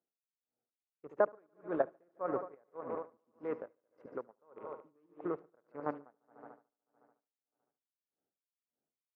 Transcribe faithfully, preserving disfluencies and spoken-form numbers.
Está prohibido el acceso a los peatones, bicicletas, ciclomotores y vehículos a tracción animal.